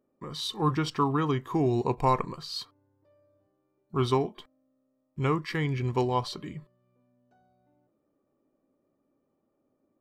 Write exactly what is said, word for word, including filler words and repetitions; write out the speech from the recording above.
or just a really cool opotamus. Result: no change in velocity.